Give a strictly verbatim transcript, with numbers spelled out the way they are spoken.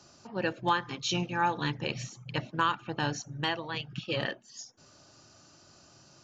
would have won the Junior Olympics if not for those meddling kids.